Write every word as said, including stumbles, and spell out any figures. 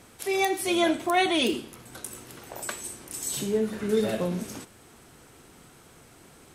Fancy and pretty. She is beautiful.